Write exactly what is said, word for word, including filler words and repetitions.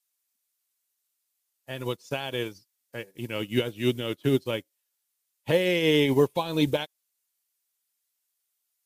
And what's sad is, uh, you know, you as you know too, it's like, hey, we're finally back.